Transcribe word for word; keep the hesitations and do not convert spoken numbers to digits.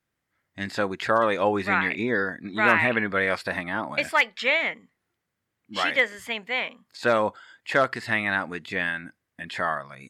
And so with Charlie always right. in your ear, you right. don't have anybody else to hang out with. It's like Jen. Right. She does the same thing. So Chuck is hanging out with Jen and Charlie.